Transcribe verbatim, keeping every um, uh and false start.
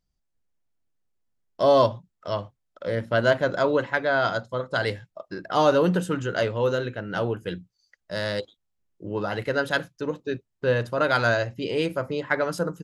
اه اه. إيه، فده كانت اول حاجه اتفرجت عليها. اه، ذا وينتر سولجر، ايوه هو ده اللي كان اول فيلم. آه وبعد كده مش عارف تروح تت- تتفرج على في ايه، ففي حاجه مثلا في